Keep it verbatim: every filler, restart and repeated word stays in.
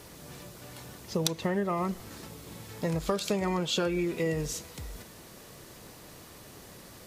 So we'll turn it on. And the first thing I want to show you is